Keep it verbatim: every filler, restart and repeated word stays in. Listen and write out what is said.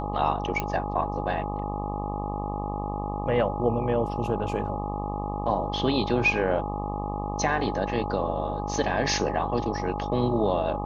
啊，就是在房子外面。没有，我们没有储水的水桶。哦，所以就是家里的这个自来水，然后就是通过